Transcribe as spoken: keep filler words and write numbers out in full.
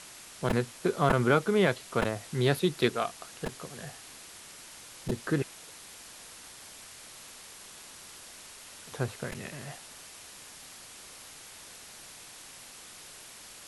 まあ、ネット、あの、ブラックミラー結構ね、見やすいっていうか、結構ね、ゆっくり、確かにね。